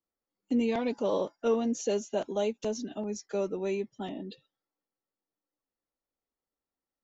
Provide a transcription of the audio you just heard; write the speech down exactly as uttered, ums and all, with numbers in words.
In the article, Owen says that life doesn't always go the way you planned.